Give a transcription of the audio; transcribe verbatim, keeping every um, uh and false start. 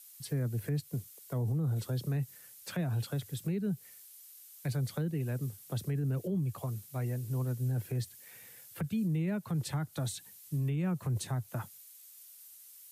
ved festen. Der var et hundrede og halvtreds med. treoghalvtreds blev smittet. Altså en tredjedel af dem var smittet med omikron-varianten under den her fest. Fordi nære kontakters nære kontakter